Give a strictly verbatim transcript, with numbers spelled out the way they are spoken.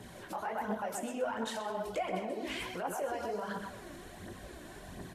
auch einfach noch als Video anschauen, denn was wir heute machen,